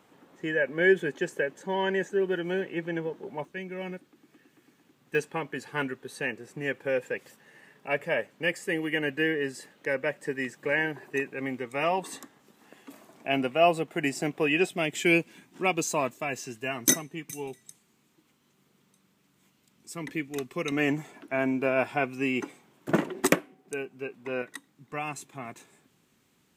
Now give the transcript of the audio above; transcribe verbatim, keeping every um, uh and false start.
See, that moves with just that tiniest little bit of movement. Even if I put my finger on it, this pump is one hundred percent. It's near perfect. Okay, next thing we're going to do is go back to these gland, the, I mean the valves. And the valves are pretty simple. You just make sure rubber side faces down. Some people will, some people will put them in and uh, have the, the the the brass part